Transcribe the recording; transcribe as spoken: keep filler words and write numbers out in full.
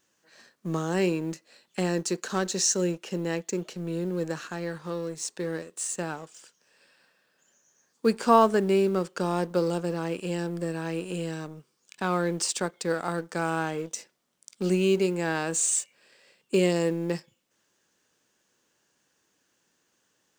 mind and to consciously connect and commune with the higher Holy Spirit self. We call the name of God, beloved I am that I am, our instructor, our guide, leading us in